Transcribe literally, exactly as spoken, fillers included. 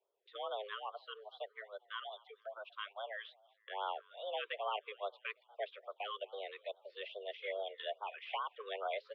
Toronto now all of a sudden we're sitting here with not only two four first time winners, uh, you know, I think a lot of people expect Christopher Bell to be in a good position this year and to have a shot to win races.